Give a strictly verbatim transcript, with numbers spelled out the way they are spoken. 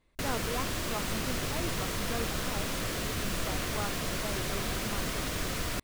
There'll be apricot and cherry blossoms overhead, he said, working away all night.